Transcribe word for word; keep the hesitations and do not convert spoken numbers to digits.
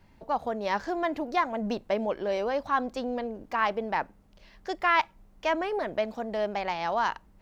กับคนนี้คือมันทุกอย่างมันบิดไปหมดเลยเว้ยความจริงมันกลายเป็นแบบคือกลายแกไม่เหมือนเป็นคนเดิมไปแล้วอะ